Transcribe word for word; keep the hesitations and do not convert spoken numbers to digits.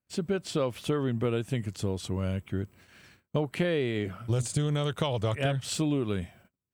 It's a bit self-serving, but I think it's also accurate. Okay. Let's do another call, Doctor. Absolutely.